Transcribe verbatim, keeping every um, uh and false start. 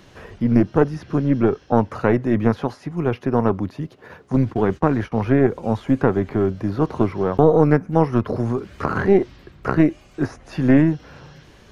Il n'est pas disponible en trade et bien sûr si vous l'achetez dans la boutique, vous ne pourrez pas l'échanger ensuite avec euh, des autres joueurs. Bon, honnêtement je le trouve très très stylé.